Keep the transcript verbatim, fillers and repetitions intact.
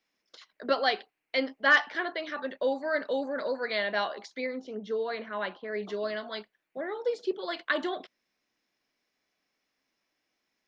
But, like and that kinda thing happened over and over and over again about experiencing joy and how I carry joy, and I'm like, "What are all these people like, I don't"